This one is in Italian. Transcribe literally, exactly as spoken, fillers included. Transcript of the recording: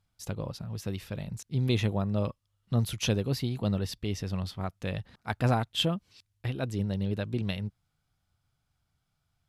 questa cosa, questa differenza. Invece quando non succede così, quando le spese sono fatte a casaccio, e l'azienda inevitabilmente